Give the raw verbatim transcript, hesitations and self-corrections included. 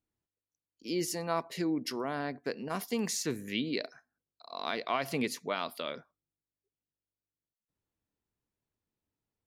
is an uphill drag, but nothing severe. I, I think it's wow, though.